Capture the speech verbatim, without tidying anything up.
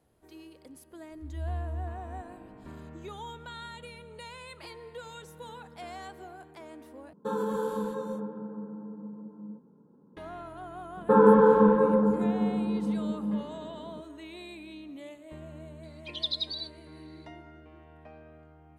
In splendor, your mighty name endures forever and forever. We praise your holy name.